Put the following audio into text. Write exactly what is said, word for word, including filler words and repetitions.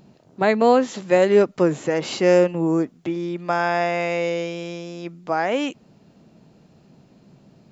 My most valued possession would be my bike